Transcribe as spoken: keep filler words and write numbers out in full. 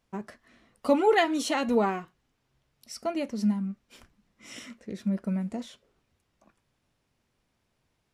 Tak. Komura mi siadła. Skąd ja to znam? To już mój komentarz.